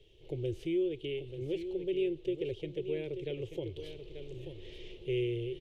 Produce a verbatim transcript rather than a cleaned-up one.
convencido de que no es conveniente que la gente pueda retirar los fondos. Eh,